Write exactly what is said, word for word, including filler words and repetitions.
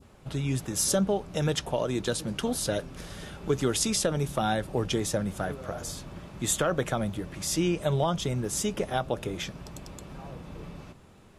To use this simple image quality adjustment tool set with your C seventy-five or J seventy-five press. You start by coming to your P C and launching the Sika application.